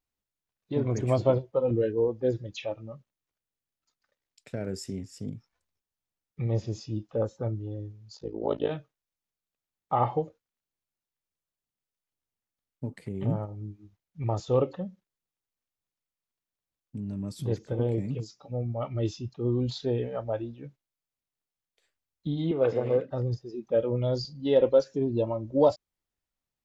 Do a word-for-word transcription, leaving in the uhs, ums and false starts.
Y es mucho más fácil para luego desmechar, ¿no? Claro, sí, sí. Necesitas también cebolla, ajo, Ok. am, mazorca, Una de esta mazorca, ok. de que es como ma- maicito dulce amarillo. Y vas a, ne- a necesitar unas hierbas que se llaman guas.